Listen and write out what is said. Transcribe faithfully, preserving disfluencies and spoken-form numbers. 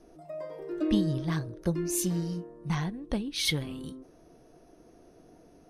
碧浪东西南北水，